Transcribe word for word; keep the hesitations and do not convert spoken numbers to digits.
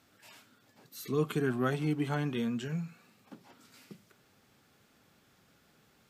It's located right here behind the engine.